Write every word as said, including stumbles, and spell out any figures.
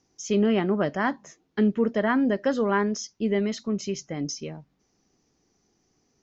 Si no hi ha novetat, en portaran de casolans i de més consistència.